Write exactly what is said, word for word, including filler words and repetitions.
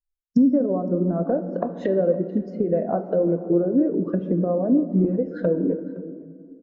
ნიდერლანდურ ნაგაზს აქვს შედარებით მცირე აწეული ყურები, უხეში ბალანი, ძლიერი სხეული.